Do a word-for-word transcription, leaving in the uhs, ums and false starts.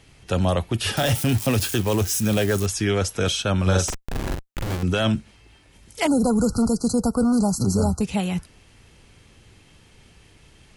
már a kutyáimmal, úgyhogy valószínűleg ez a szilveszter sem lesz. De... Előbbre ugrottunk egy kicsit, akkor mi lesz az játék helyett?